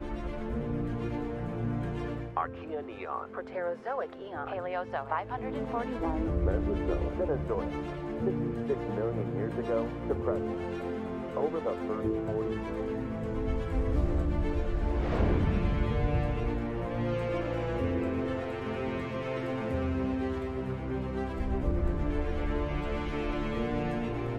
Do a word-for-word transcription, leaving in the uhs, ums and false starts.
Archaea Neon. Proterozoic Eon. Paleozoic. five hundred forty-one. Mesozoic. Cenozoic. sixty-six million years ago to present. Over the first forty years.